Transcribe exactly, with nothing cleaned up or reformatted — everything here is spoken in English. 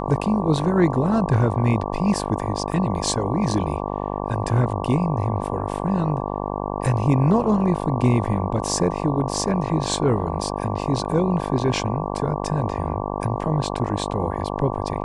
The king was very glad to have made peace with his enemy so easily, and to have gained him for a friend, and he not only forgave him, but said he would send his servants and his own physician to attend him, and promised to restore his property.